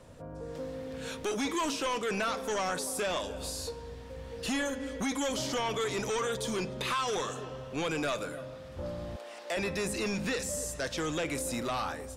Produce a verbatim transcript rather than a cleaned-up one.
But we grow stronger not for ourselves. Here, we grow stronger in order to empower one another. And it is in this that your legacy lies.